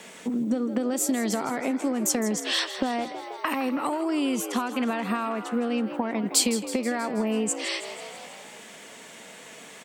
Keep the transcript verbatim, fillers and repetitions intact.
the, the listeners are, are influencers, but I'm always talking about how it's really important to figure out ways